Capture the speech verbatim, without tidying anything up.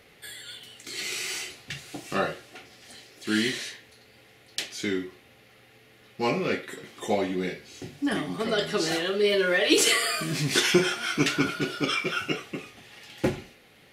Alright. Three, two, why don't I call you in? No, you I'm not coming in. I'm in already.